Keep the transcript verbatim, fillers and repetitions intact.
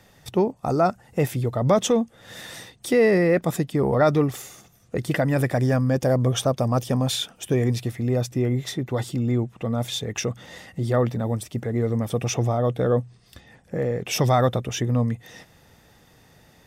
αυτό, αλλά έφυγε ο Καμπάτσο και έπαθε και ο Ράντολφ εκεί καμιά δεκαριά μέτρα μπροστά από τα μάτια μας στο Ειρήνης και Φιλίας, στη ρήξη του Αχιλλείου που τον άφησε έξω για όλη την αγωνιστική περίοδο με αυτό το σοβαρότερο, ε, το σοβαρότατο συγγνώμη,